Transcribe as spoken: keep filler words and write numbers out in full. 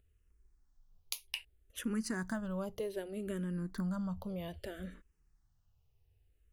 Kimwe kya kabiri waateezamu igana nootunga makumi ataano.